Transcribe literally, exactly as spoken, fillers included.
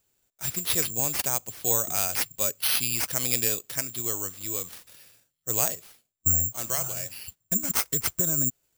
I think she has one stop before us, but she's coming in to kind of do a review of her life right. on Broadway. And that's, it's been an